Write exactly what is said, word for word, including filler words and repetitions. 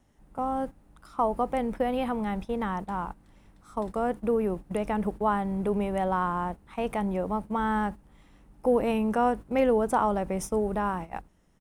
ก็เขาก็เป็นเพื่อนที่ทำงานพี่นัทอ่ะเขาก็ดูอยู่ด้วยกันทุกวันดูมีเวลาให้กันเยอะมากๆกูเองก็ไม่รู้ว่าจะเอาอะไรไปสู้ได้อ่ะ